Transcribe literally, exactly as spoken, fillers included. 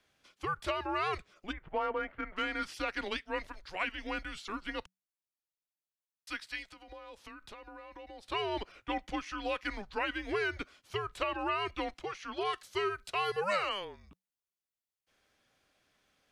Third time around, leads by a length in vain is second. Late run from Driving Wind, who's surging up sixteenth of a mile. Third time around, almost home. Don't push your luck in Driving Wind. Third time around, don't push your luck. Third time around.